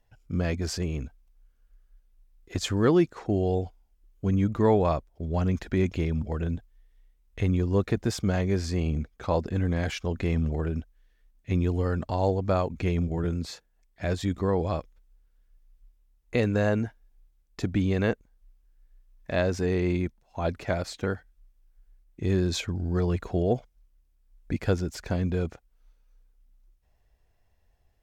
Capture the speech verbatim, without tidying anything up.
magazine. It's really cool when you grow up wanting to be a game warden and you look at this magazine called International Game Warden and you learn all about game wardens as you grow up. And then to be in it as a podcaster is really cool because it's kind of